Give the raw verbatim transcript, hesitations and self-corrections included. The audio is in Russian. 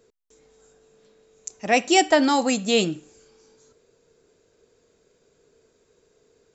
ракета новый день